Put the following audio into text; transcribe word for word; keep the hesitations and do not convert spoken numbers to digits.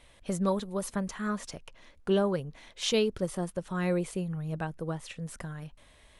His motive was fantastic, glowing, shapeless as the fiery scenery about the western sky.